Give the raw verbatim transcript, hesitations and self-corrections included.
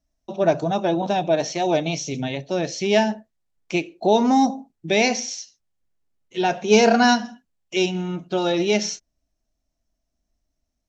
Por acá una pregunta me parecía buenísima y esto decía que ¿cómo ves la Tierra dentro de diez